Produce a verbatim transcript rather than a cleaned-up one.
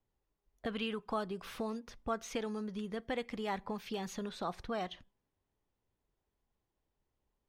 Abrir o código-fonte pode ser uma medida para criar confiança no software.